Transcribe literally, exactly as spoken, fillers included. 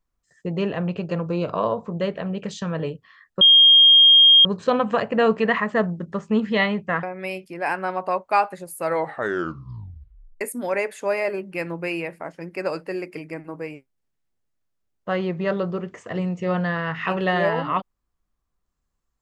في ديل أمريكا الجنوبية اه وفي بداية أمريكا الشمالية. فبتصنف بقى كده وكده حسب التصنيف يعني بتاعها. فهماكي. لا انا ما توقعتش الصراحة، اسمه قريب شوية للجنوبية فعشان كده قلت لك الجنوبية. طيب يلا دورك اسألي انتي وانا حاولة ماشي. اعوض.